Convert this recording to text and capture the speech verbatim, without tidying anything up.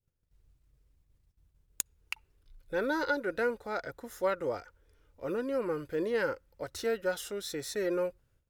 Nana Addo Dankwa Akufo-Addo a ɔno ne ɔmampani a ɔte adwa so sesei no